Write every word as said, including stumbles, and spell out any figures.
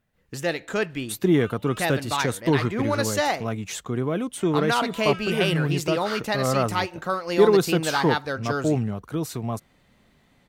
Стрия, который, кстати, сейчас тоже переживает технологическую революцию, в России по-прежнему не так развита. Первый секс-шоп, напомню, открылся в Москве.